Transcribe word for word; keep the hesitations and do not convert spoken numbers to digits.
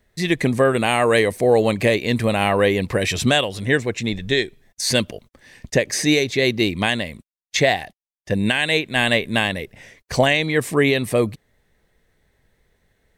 Easy to convert an I R A or four oh one k into an I R A in precious metals. And here's what you need to do. It's simple. Text C H A D, my name, Chad, to nine eight nine eight nine eight. Claim your free info.